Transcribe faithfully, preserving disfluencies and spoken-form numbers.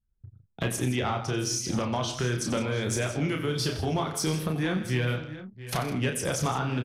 als Indie-Artist, über Moshpits, über eine sehr ungewöhnliche Promo-Aktion von dir. Wir fangen jetzt erstmal an